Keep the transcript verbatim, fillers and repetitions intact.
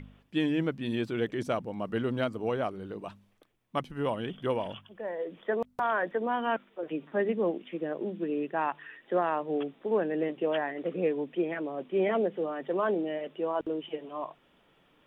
ပြင်ရေးမပြင်ရေးဆိုတဲ့ကိစ္စပေါ်မှာဘယ်လိုများသဘောရတယ်လို့ပါမဖြစ်ဖြစ်အောင်ပြောပါဦးဟုတ်ကဲ့ကျွန်မကျွန်မကဒီဖွဲ့စည်းပုံအခြေခံဥပဒေကကျွန်မဟိုပုံမှန်လည်းလည်းပြောရတယ်တကယ်ကိုပြင်ရမှာပြင်ရမှာဆိုတာကျွန်မအနေနဲ့ပြောရလို့ရှိရင်တော့